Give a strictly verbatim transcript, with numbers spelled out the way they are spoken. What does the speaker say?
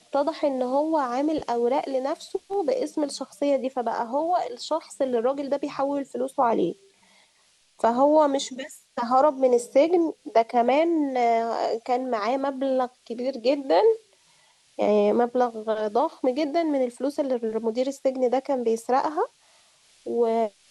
اتضح ان هو عامل اوراق لنفسه باسم الشخصية دي، فبقى هو الشخص اللي الراجل ده بيحول فلوسه عليه. فهو مش بس هرب من السجن، ده كمان آه، كان معاه مبلغ كبير جدا، يعني مبلغ ضخم جدا من الفلوس اللي مدير السجن ده كان بيسرقها. و...